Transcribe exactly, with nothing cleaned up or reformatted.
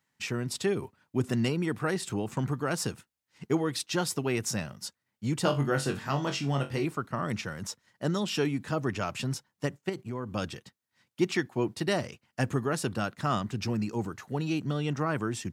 Insurance too, with the Name Your Price tool from Progressive. It works just the way it sounds. You tell Progressive how much you want to pay for car insurance, and they'll show you coverage options that fit your budget. Get your quote today at Progressive dot com to join the over twenty-eight million drivers who